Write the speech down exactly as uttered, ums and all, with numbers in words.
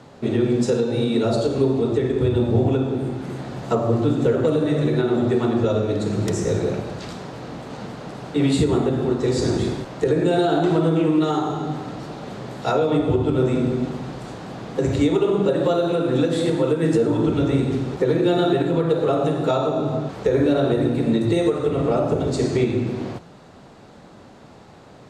వినియోగించాలని ఈ రాష్ట్రంలో పొందెట్టిపోయిన భూములకు ఆ గొంతులు తడపాలని తెలంగాణ ఉద్యమాన్ని ప్రారంభించిన కేసీఆర్ గారు. ఈ విషయం అందరికీ కూడా తెలిసిన విషయం. తెలంగాణ అన్ని వనరులున్నా ఆగమైపోతున్నది. అది కేవలం పరిపాలనల నిర్లక్ష్యం వల్లనే జరుగుతున్నది. తెలంగాణ వెనుకబడ్డ ప్రాంతం కాదు, తెలంగాణ వెనక్కి నెట్టేయబడుతున్న ప్రాంతం అని చెప్పి